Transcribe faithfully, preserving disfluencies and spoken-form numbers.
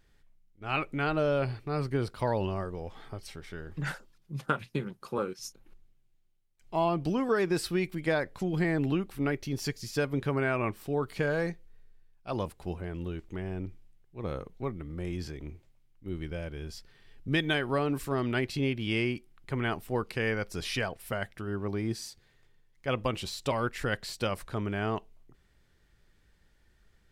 Not not uh not as good as Carl Nargle, that's for sure. Not even close. On Blu-ray this week, we got Cool Hand Luke from nineteen sixty-seven coming out on four K. I love Cool Hand Luke, man. What a what an amazing movie that is. Midnight Run from nineteen eighty-eight coming out in four K. That's a Shout Factory release. Got a bunch of Star Trek stuff coming out.